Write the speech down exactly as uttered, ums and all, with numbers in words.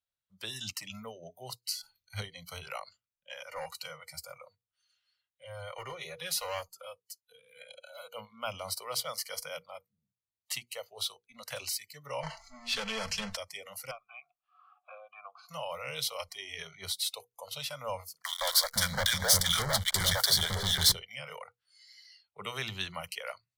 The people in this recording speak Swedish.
bil till något höjning på hyran eh, rakt över Castellum. Eh, och då är det så att, att eh, de mellanstora svenska städerna tickar på så inåt helsike bra. Känner egentligen inte att det är någon förändring. Eh, det är nog snarare så att det är just Stockholm som känner av hyreshöjningar i år. Och då vill vi markera